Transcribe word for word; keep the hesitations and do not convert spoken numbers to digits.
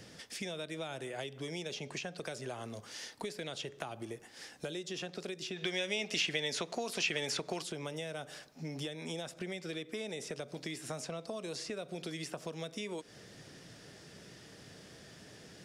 fino ad arrivare ai duemilacinquecento casi l'anno. Questo è inaccettabile. La legge centotredici del duemilaventi ci viene in soccorso, ci viene in soccorso in maniera di inasprimento delle pene sia dal punto di vista sanzionatorio sia dal punto di vista formativo.